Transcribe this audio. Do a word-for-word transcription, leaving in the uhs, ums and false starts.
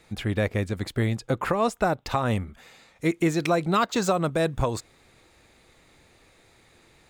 Three decades of experience. Across that time, is it like notches on a bedpost?